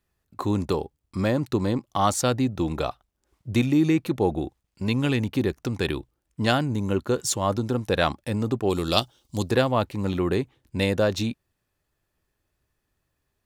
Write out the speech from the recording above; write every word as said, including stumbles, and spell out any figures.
ഖൂൻ ദോ, മേം തുമേം ആസാദീ ദൂംഗാ, ദില്ലിയിലേക്ക് പോകൂ, നിങ്ങൾ എനിക്ക് രക്തം തരൂ, ഞാൻ നിങ്ങൾക്ക് സ്വാതന്ത്ര്യം തരാം എന്നതുപോലുള്ള മുദ്രാവാക്യങ്ങളിലൂടെ നേതാജി